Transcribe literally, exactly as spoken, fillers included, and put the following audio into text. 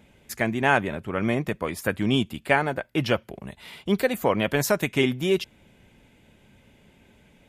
Scandinavia naturalmente, poi Stati Uniti, Canada e Giappone. In California pensate che il dieci